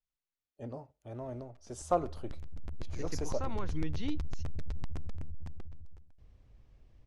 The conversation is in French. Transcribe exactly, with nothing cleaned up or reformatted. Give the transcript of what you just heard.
Et non, et non, et non. C'est ça le truc. Et je te Et jure que c'est c'est pour ça. ça, moi, je me dis,